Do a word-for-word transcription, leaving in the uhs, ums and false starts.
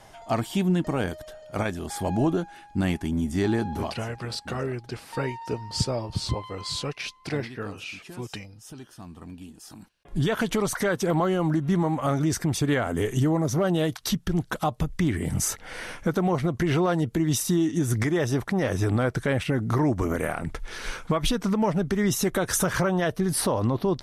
Архивный проект «Радио Свобода» на этой неделе двадцать. С Александром Гиннисом. Я хочу рассказать о моем любимом английском сериале. Его название «Keeping Up Appearance». Это можно при желании перевести из грязи в князи, но это, конечно, грубый вариант. Вообще-то это можно перевести как «сохранять лицо», но тут